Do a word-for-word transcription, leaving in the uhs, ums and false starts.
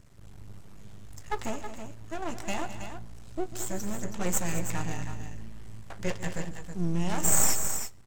Okay, I like that. Oops, there's another place I got a bit of a mess.